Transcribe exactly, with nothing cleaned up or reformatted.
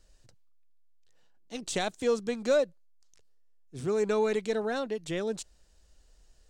And Chatfield's been good. There's really no way to get around it. Jalen